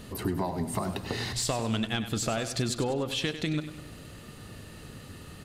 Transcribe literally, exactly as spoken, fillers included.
revolving fund. Solomon emphasized his goal of shifting the